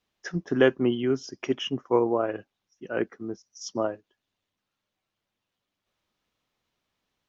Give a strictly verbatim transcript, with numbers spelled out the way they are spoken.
"To let me use the kitchen for a while," the alchemist smiled.